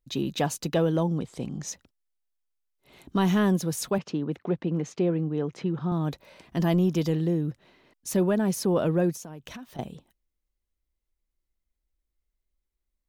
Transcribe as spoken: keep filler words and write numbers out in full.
just to go along with things. My hands were sweaty with gripping the steering wheel too hard, and I needed a loo, so when I saw a roadside cafe,